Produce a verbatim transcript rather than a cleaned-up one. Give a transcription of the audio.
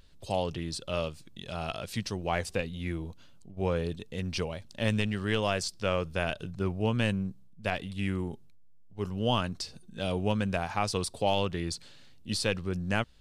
qualities of uh, a future wife that you would enjoy. And then you realize, though, that the woman that you would want, a woman that has those qualities, you said would never